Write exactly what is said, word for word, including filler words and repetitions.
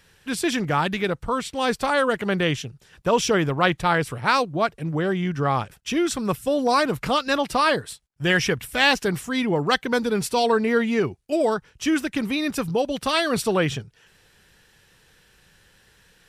Decision Guide to get a personalized tire recommendation. They'll show you the right tires for how, what, and where you drive. Choose from the full line of Continental tires. They're shipped fast and free to a recommended installer near you. Or choose the convenience of mobile tire installation.